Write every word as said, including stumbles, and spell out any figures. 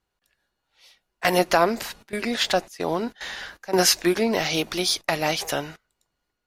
Eine Dampfbügelstation kann das Bügeln erheblich erleichtern.